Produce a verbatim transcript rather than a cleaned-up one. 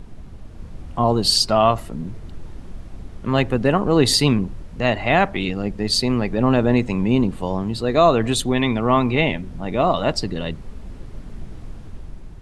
all this stuff, and I'm like, but they don't really seem that happy. Like, they seem like they don't have anything meaningful. And he's like, oh, they're just winning the wrong game. Like, oh, that's a good idea.